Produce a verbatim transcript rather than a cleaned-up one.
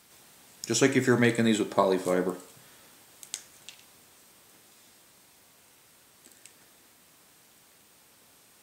Just like if you're making these with polyfiber.